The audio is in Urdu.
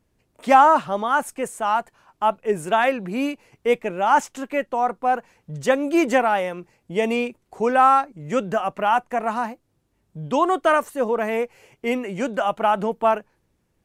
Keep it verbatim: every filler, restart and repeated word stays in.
کیا حماس کے ساتھ اب اسرائیل بھی ایک راشٹر کے طور پر جنگی جرائم یعنی کھلا یدھ اپرادھ کر رہا ہے؟ دونوں طرف سے ہو رہے ان یدھ اپرادھوں پر